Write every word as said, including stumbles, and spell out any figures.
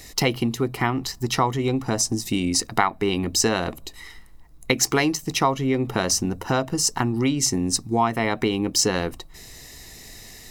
take into account the child or young person's views about being observed. Explain to the child or young person the purpose and reasons why they are being observed.